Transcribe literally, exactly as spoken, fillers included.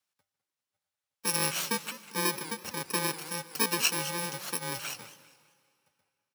Pour la suite, on ne comprend pas la portée des changements de formation.